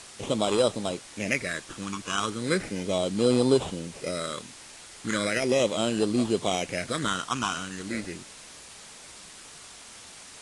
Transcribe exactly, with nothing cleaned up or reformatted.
somebody else, I'm like, man, they got twenty thousand listens or a million listens. Um, you know, like I love Earn Your Leisure podcast. I'm not, I'm not Earn Your Leisure.